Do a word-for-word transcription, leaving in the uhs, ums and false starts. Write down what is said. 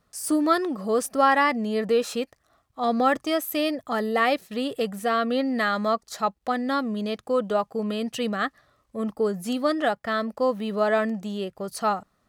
सुमन घोषद्वारा निर्देशित Amartya Sen a life री-एक्जामिन्ड नामक छपन्न मिनेटको डकुमेन्ट्रीमा उनको जीवन र कामको विवरण दिइएको छ।